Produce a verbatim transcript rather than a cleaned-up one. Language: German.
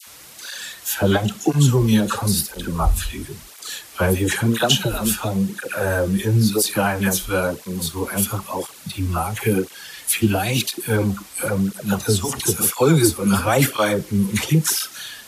verlangt umso mehr konsequente Marktpflege. Weil wir können ganz schnell anfangen, ähm, in sozialen Netzwerken so einfach auch die Marke vielleicht ähm, ähm, nach der Sucht des Erfolges oder nach Reichweiten und Klicks